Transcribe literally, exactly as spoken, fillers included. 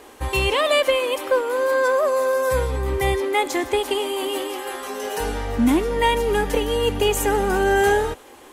ಇರಲೇಬೇಕು ನನ್ನ ಜೊತೆಗೆ ನನ್ನನ್ನು ಪ್ರೀತಿಸೋ